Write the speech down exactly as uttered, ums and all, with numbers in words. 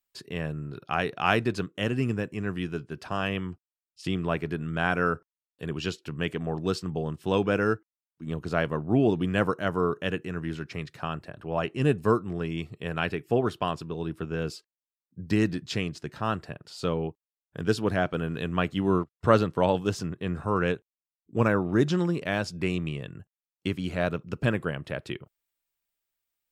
And I, I did some editing in that interview that at the time seemed like it didn't matter. And it was just to make it more listenable and flow better, you know, because I have a rule that we never, ever edit interviews or change content. Well, I inadvertently, and I take full responsibility for this, did change the content. So, and this is what happened. And, and Mike, you were present for all of this and, and heard it. When I originally asked Damien if he had a, the pentagram tattoo,